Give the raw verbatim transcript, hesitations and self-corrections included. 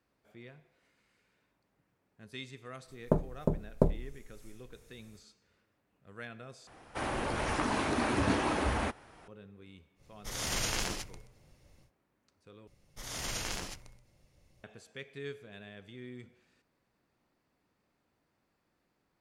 fear. And it's easy for us to get caught up in that fear because we look at things around us and we find it difficult. So look, our perspective and our view